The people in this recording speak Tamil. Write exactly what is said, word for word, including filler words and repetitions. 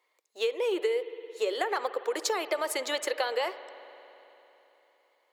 என்ன இது? எல்லாம் நமக்கு பிடிச்ச ஐட்டமா செஞ்சு வச்சிருக்காங்க.